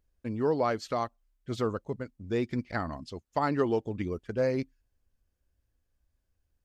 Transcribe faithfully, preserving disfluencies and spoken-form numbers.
and your livestock deserve equipment they can count on. So find your local dealer today.